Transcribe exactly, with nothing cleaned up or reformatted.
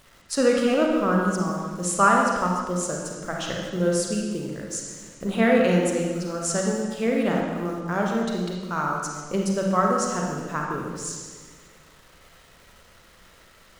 So there came upon his arm the slightest possible sense of pressure from those sweet fingers, and Harry Annesley was on a sudden carried up among azure-tinted clouds into the farthest heaven of happiness.